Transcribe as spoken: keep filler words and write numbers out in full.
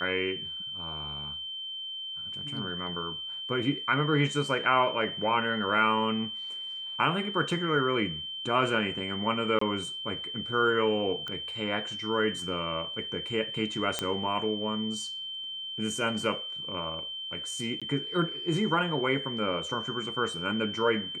right? Uh, I'm trying to remember, but he, I remember he's just like out, like wandering around. I don't think he particularly really does anything. And one of those like Imperial like K X droids, the like the K two S O model ones, this ends up uh, like see, cause, or is he running away from the stormtroopers at first, and then the droid